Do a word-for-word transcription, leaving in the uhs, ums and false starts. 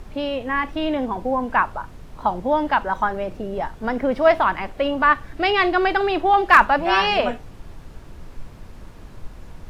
ที่หน้าที่หนึ่งของผู้กำกับอ่ะของผู้กำกับละครเวทีอ่ะมันคือช่วยสอน acting ป่ะไม่งั้นก็ไม่ต้องมีผู้กำกับป่ะพี่